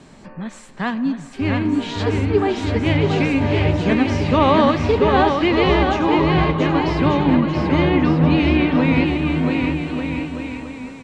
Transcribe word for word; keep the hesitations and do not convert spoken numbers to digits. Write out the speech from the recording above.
Настанет день счастливой встречи, я на все себя отвечу, я во всем все любимый.